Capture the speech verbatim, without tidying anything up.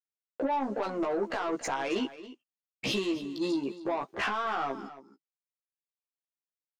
光棍佬教仔，便宜莫貪。